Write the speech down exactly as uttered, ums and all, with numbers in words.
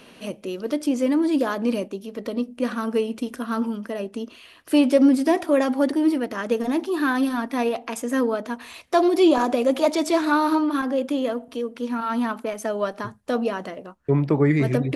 रहते, मतलब चीजें ना मुझे याद नहीं रहती कि पता नहीं कहाँ गई थी, कहाँ घूम कर आई थी। फिर जब मुझे ना थोड़ा बहुत कोई मुझे बता देगा ना कि हाँ यहाँ था, या ऐसा ऐसा हुआ था, तब मुझे याद आएगा कि अच्छा अच्छा हाँ हम वहाँ गए थे, या ओके ओके हाँ यहाँ पे ऐसा हुआ था, तब याद आएगा। तुम तो कोई भी हिल मतलब